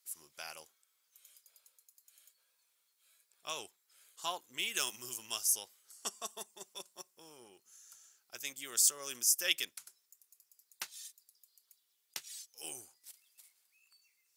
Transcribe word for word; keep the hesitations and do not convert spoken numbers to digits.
from a battle. Oh, halt me, don't move a muscle. I think you are sorely mistaken. Oh.